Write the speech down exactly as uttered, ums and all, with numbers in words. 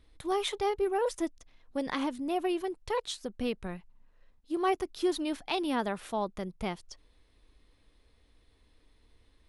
Why should I be roasted when I have never even touched the paper? You might accuse me of any other fault than theft.